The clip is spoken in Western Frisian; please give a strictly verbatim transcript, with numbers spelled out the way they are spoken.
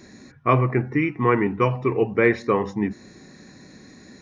Haw ik in tiid mei myn dochter op bystânsniveau?